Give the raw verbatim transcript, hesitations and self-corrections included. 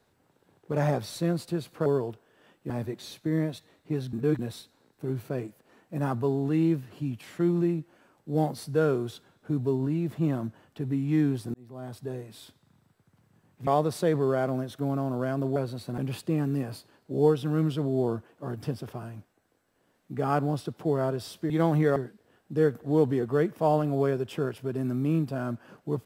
But I have sensed his world. I have experienced his goodness through faith. And I believe he truly wants those who believe him to be used in these last days. All the saber rattling that's going on around the world, and I understand this, wars and rumors of war are intensifying. God wants to pour out his Spirit. You don't hear, there will be a great falling away of the church, but in the meantime, we're